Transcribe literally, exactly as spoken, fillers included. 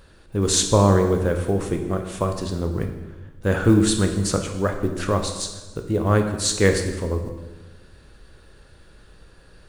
They were sparring with their forefeet like fighters in the ring, their hooves making such rapid thrusts that the eye could scarcely follow them.